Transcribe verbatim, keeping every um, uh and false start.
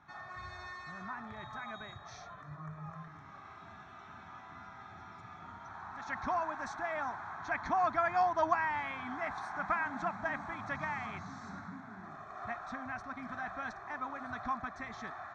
Nemanja Dangubic. To Shakur with the steal. Shakur going all the way, lifts the fans off their feet again. Neptunas looking for their first ever win in the competition.